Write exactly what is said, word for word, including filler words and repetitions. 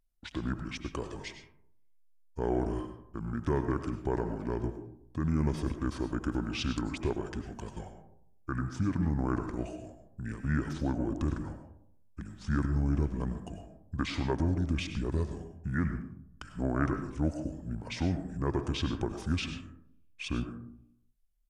sus temibles pecados. Ahora, en mitad de aquel páramo helado, tenía la certeza de que don Isidro estaba equivocado. El infierno no era rojo, ni había fuego eterno. El infierno era blanco, desolador y despiadado, y él, que no era ni rojo, ni masón, ni nada que se le pareciese, sí,